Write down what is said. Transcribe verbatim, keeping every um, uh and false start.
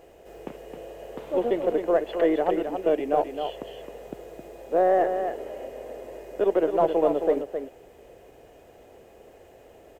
Looking for the correct speed, one hundred thirty knots. There, a little bit of nozzle in the thing.